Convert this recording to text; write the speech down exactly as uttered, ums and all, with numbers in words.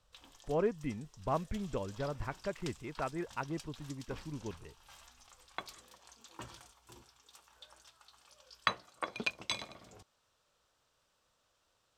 পরের দিন বাম্পিং দল যারা ধাক্কা খেয়েছে তাদের আগে প্রতিযোগিতা শুরু করবে।